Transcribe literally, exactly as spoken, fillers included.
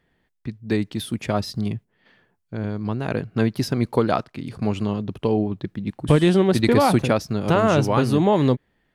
під деякі сучасні е, манери. Навіть ті самі колядки, їх можна адаптовувати під якусь По-різному під якесь співати. сучасне Та, аранжування. Безумовно.